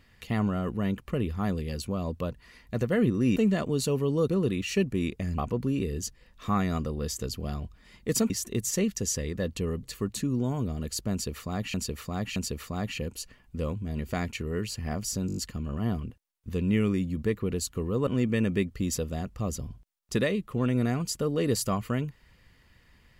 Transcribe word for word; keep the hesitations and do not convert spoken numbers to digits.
camera rank pretty highly as well, but at the very least, I think that was overlooked. Ability should be, and probably is, high on the list as well. It's it's safe to say that durability for too long on expensive flagships, expensive flagships, though manufacturers have since come around. The nearly ubiquitous Gorilla has been a big piece of that puzzle. Today, Corning announced the latest offering,